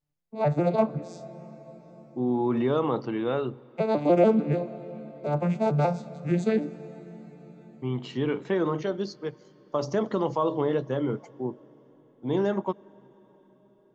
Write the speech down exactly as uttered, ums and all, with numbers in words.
O Lhama, tá ligado? Tá namorando eu. Tá apaixonadaço. Viu isso aí? Mentira. Feio, eu não tinha visto. Faz tempo que eu não falo com ele até, meu. Tipo, nem lembro quando